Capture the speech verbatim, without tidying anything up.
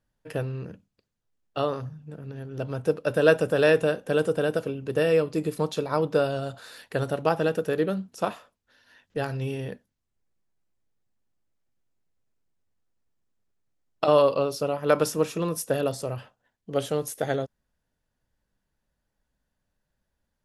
كان اه يعني لما تبقى تلاتة تلاتة تلاتة تلاتة في البداية وتيجي في ماتش العودة كانت أربعة تلاتة تقريبا، صح؟ يعني اه اه صراحة لا، بس برشلونة تستاهلها الصراحة. برشلونة تستاهلها.